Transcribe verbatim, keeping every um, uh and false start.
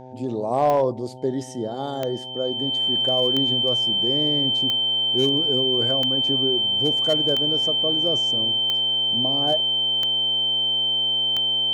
de laudos periciais para identificar a origem do acidente. Eu, eu realmente vou ficar lhe devendo essa atualização. Mas